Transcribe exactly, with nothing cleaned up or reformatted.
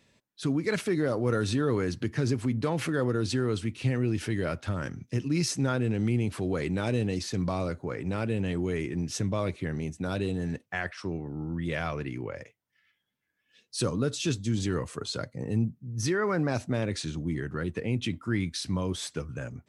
So we got to figure out what our zero is, because if we don't figure out what our zero is, we can't really figure out time, at least not in a meaningful way, not in a symbolic way, not in a way, and symbolic here means not in an actual reality way. So let's just do zero for a second. And zero in mathematics is weird, right? The ancient Greeks, most of them,